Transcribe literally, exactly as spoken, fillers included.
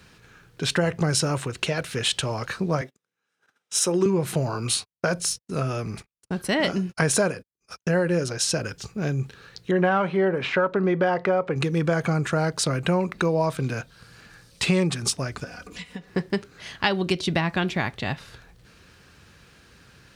distract myself with catfish talk, like saluiforms. That's um, that's it. Uh, I said it. There it is. I said it. And you're now here to sharpen me back up and get me back on track so I don't go off into tangents like that. I will get you back on track, Jeff.